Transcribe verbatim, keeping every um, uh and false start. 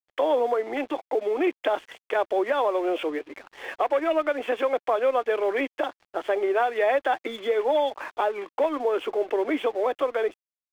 todos los movimientos comunistas que apoyaban a la Unión Soviética. Apoyó a la organización española terrorista, la sanguinaria ETA, y llegó al colmo de su compromiso con esta organización